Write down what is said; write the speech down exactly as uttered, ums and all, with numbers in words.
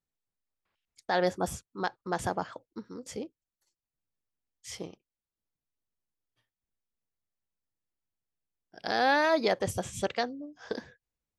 Tal vez más, ma- más, abajo. Ujú, sí, sí. Ah, ya te estás acercando.